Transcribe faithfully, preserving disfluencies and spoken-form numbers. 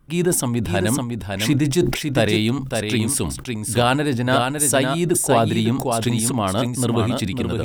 സംവിധാനം ഷിതിജ് തരയും സ്ട്രിങ്സും ഗാനരചന സയ്യിദ് ഖ്വാദ്രിയും സ്ട്രിങ്സുമാണ് നിർവഹിച്ചിരിക്കുന്നത്.